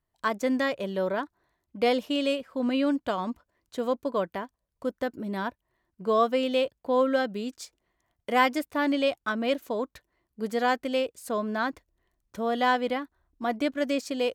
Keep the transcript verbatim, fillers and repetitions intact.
അജന്ത എല്ലോറ, ഡൽഹിയിലെ ഹുമയൂൺ ടോംബ് (ചുവപ്പുകോട്ട), കുത്തബ് മിനാർ, ഗോവയിലെ കോള്വ ബീച്ച്, രാജസ്ഥാനിലെ അമേർ ഫോർട്ട്, ഗുജറാത്തിലെ സോംനാഥ്, ധോലാവിര, മധ്യപ്രദേശിലെ